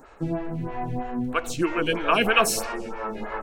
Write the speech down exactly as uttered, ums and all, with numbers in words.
But you will enliven us